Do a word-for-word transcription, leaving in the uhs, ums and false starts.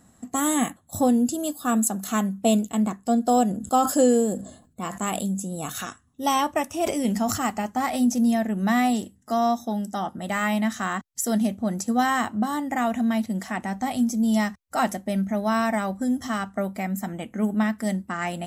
Data คนที่มีความสำคัญเป็นอันดับต้นๆก็คือ Data Engineer ค่ะแล้วประเทศอื่นเขาขาด Data Engineer หรือไม่ก็คงตอบไม่ได้นะคะส่วนเหตุผลที่ว่าบ้านเราทำไมถึงขาด Data Engineer ก็อาจจะเป็นเพราะว่าเราพึ่งพาโปรแกรมสำเร็จรูปมากเกินไปใน